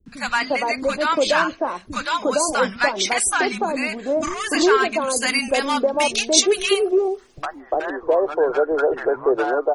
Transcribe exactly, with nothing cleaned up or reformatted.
تولد کدام شهر، کدام استان و چه سالی بوده؟ روزش اگه دوست دارین به ما بگید چی میگین؟ من ایزای فرزاد ایزای شکر